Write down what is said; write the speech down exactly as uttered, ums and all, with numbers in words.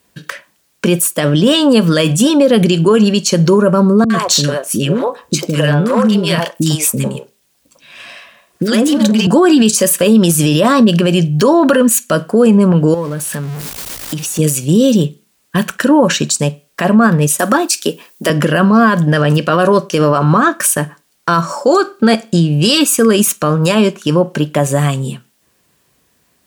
Представление Владимира Григорьевича Дурова-младшего с его четвероногими артистами. Владимир Григорьевич со своими зверями говорит добрым, спокойным голосом. И все звери, от крошечной карманной собачки до громадного неповоротливого Макса, охотно и весело исполняют его приказания.